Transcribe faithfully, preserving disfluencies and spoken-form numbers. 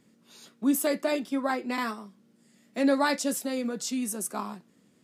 We say thank you right now. In the righteous name of Jesus, God.